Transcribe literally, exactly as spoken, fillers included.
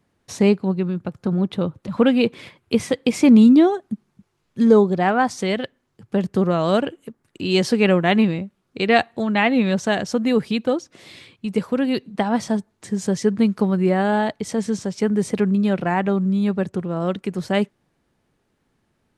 sé, como que me impactó mucho. Te juro que ese, ese niño lograba ser perturbador y eso que era un anime. Era un anime, o sea, son dibujitos y te juro que daba esa sensación de incomodidad, esa sensación de ser un niño raro, un niño perturbador que tú sabes.